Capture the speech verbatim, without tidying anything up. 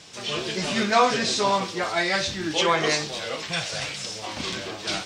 If you know this song, yeah, I ask you to join in.